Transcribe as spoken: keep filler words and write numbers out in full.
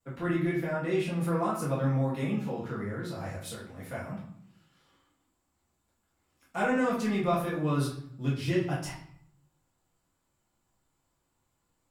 A pretty good foundation for lots of other more gainful careers, I have certainly found. I don't know if Jimmy Buffett was legit a...